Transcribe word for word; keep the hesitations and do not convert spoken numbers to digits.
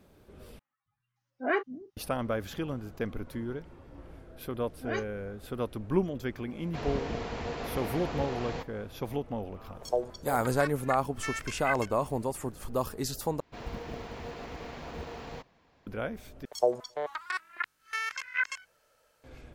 Die staan bij verschillende temperaturen, zodat, uh, zodat de bloemontwikkeling in die bol zo vlot mogelijk, uh, zo vlot mogelijk gaat. Ja, we zijn hier vandaag op een soort speciale dag, want wat voor dag is het vandaag? Bedrijf.